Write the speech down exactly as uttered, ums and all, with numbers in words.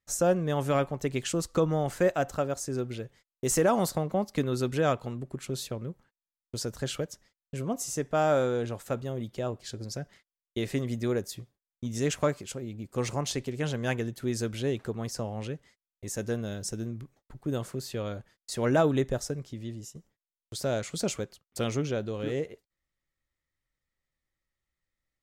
personne, mais on veut raconter quelque chose, comment on fait à travers ces objets. Et c'est là où on se rend compte que nos objets racontent beaucoup de choses sur nous. Je trouve ça très chouette. Je me demande si c'est pas euh, genre Fabien Olicard ou quelque chose comme ça qui avait fait une vidéo là-dessus. Il disait que je crois que je crois, quand je rentre chez quelqu'un, j'aime bien regarder tous les objets et comment ils sont rangés. Et ça donne, euh, ça donne beaucoup d'infos sur, euh, sur là où les personnes qui vivent ici. Je trouve ça, je trouve ça chouette. C'est un jeu que j'ai adoré.